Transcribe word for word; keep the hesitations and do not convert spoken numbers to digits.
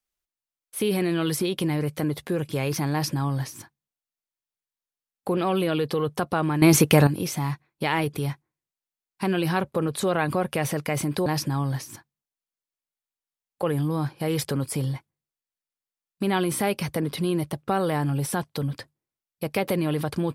Siihen en olisi ikinä yrittänyt pyrkiä isän läsnä ollessa. Kun Olli oli tullut tapaamaan ensi kerran isää ja äitiä, hän oli harpponut suoraan korkeaselkäisen tuon läsnä ollessa. Olin luo ja istunut sille. Minä olin säikähtänyt niin, että palleaan oli sattunut, ja käteni olivat muut